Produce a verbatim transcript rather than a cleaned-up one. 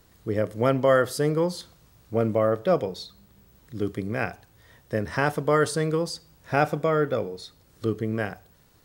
We have one bar of singles, one bar of doubles, looping that. Then half a bar of singles, half a bar of doubles, looping that.